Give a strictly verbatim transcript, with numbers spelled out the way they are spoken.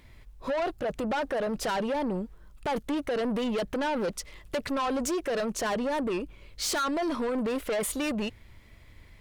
ਹੋਰ ਪ੍ਰਤਿਭਾ ਕਰਮਚਾਰੀਆਂ ਨੂੰ ਭਰਤੀ ਕਰਨ ਦੇ ਯਤਨਾਂ ਵਿੱਚ ਤਕਨਾਲੋਜੀ ਕਰਮਚਾਰੀਆਂ ਦੇ ਸ਼ਾਮਲ ਹੋਣ ਦੇ ਫੈਸਲੇ ਦੀ